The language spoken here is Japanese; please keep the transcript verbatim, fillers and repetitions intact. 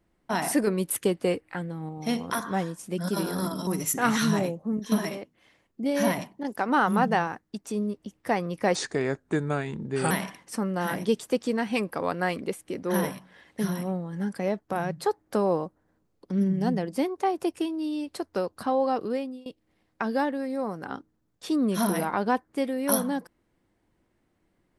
はい。すぐ見つけて、あえ、のー毎あ、日できるように。ああ、多いですね。あ、はい。もう本気はい。で。で、はい。なんかまあまうん。だいち、にいっかいにかいしかやってないんで、はい。そんなはい。劇的な変化はないんですけど、はい。でもはい。もうなんかやっうん。ぱちょっと、ううん、なんだろう、ん。全体的にちょっと顔が上に上がるような、筋肉はい。が上がってるような、あ、